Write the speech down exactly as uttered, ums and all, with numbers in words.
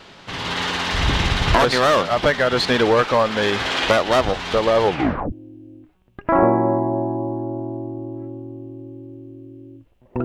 On your own. I think I just need to work on the that level. The level.